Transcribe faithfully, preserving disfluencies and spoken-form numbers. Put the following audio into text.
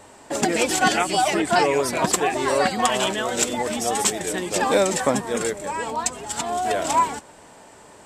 You mind emailing me? Yeah, that's fine.